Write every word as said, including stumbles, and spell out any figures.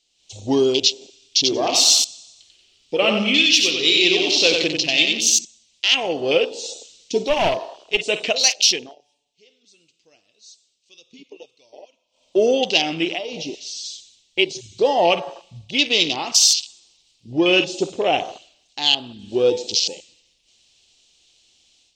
word to us, but unusually it also contains our words to God. It's a collection of hymns and prayers for the people of God all down the ages. It's God giving us words to pray and words to sing.